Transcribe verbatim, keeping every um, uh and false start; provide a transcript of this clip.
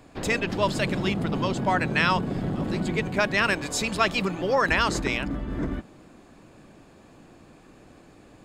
ten to twelve second lead for the most part, and now well, things are getting cut down, and it seems like even more now, Stan.